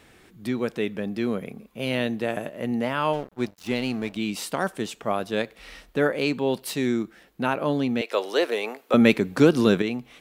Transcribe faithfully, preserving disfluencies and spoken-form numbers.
do what they'd been doing. And uh, and now with Jenny McGee's Starfish Project, they're able to not only make a living, but make a good living